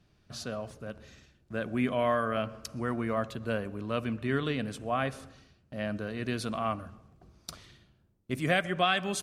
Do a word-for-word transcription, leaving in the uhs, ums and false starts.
myself that that we are uh, where we are today. We love him dearly and his wife, and uh, it is an honor. If you have your Bibles,